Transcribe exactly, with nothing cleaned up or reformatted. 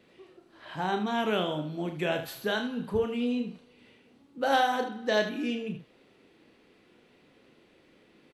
همه را مجسم کنید. بعد در این